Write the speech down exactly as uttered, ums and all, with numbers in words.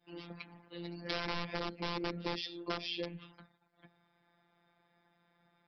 English question.